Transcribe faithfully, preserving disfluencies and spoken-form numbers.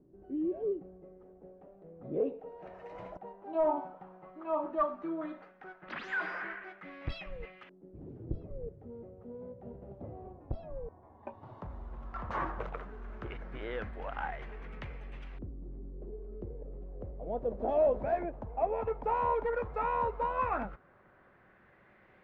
Yeet. No, no, don't do it. Yeah, boy. I want them toes, baby. I want them toes. Give me them toes, boy.